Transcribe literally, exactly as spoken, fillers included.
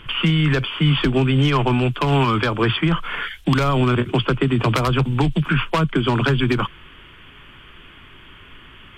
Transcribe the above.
Psy, la Psy Secondini en remontant euh, vers Bressuire, où là on avait constaté des températures beaucoup plus froides que dans le reste du département.